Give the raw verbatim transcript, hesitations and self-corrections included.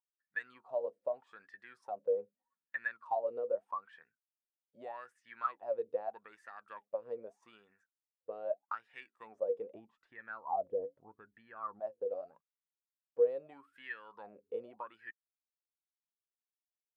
Then you call a function to do something, and then call another function. Yes, you might have a database object behind the scenes, but I hate things like an H T M L object with a B R method on it. Brand new field, and anybody who